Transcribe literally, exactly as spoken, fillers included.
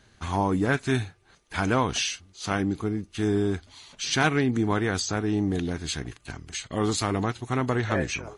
نهایت تلاش سعی میکنید که شر این بیماری از سر این ملت شریف کم بشه. عرض سلامت میکنم برای همه شما.